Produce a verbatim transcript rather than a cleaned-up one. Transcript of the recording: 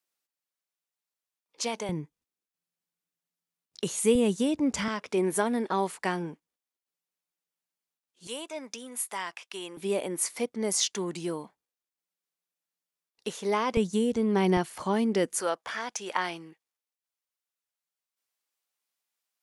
Jedden. Ich sehe jeden Tag den Sonnenaufgang. Jeden Dienstag gehen wir ins Fitnessstudio. Ich lade jeden meiner Freunde zur Party ein.